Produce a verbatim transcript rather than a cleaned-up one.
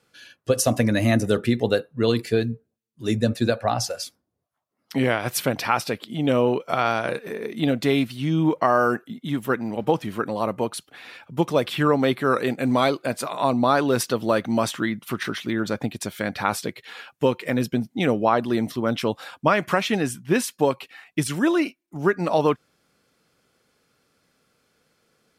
put something in the hands of their people that really could lead them through that process. Yeah, that's fantastic. You know, uh, you know, Dave, you are, you've written, well, both of you've written a lot of books. A book like Hero Maker, and, and my, it's on my list of like must read for church leaders. I think it's a fantastic book and has been, you know, widely influential. My impression is this book is really written, although